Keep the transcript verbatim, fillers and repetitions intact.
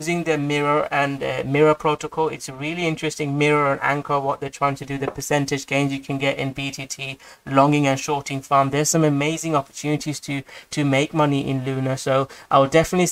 using the mirror and uh, mirror protocol. It's a really interesting mirror and anchor what they're trying to do, the percentage gains you can get in B T T, longing and shorting farm. There's some amazing opportunities to to make money in Luna, so I would definitely